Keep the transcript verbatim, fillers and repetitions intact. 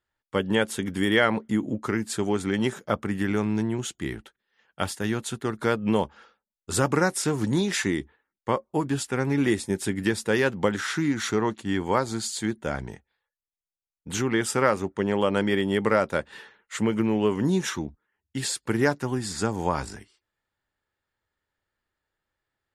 Подняться к дверям и укрыться возле них определенно не успеют. Остается только одно — забраться в ниши по обе стороны лестницы, где стоят большие широкие вазы с цветами. Джулия сразу поняла намерение брата, шмыгнула в нишу и спряталась за вазой.